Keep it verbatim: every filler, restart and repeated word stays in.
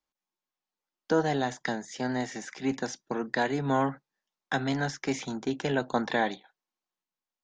Todas las canciones escritas por Gary Moore, a menos que se indique lo contrario.